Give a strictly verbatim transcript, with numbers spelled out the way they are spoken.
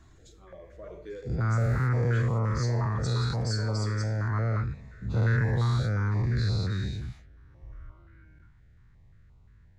uh, quite a bit.